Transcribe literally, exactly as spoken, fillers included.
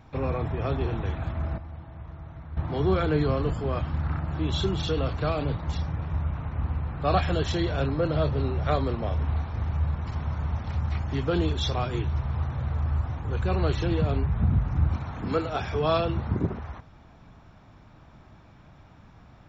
مرارا في هذه الليلة. موضوعنا أيها الأخوة في سلسلة كانت طرحنا شيئا منها في العام الماضي في بني إسرائيل، ذكرنا شيئا من أحوال